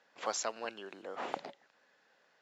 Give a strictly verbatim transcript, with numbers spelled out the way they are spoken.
for someone you love.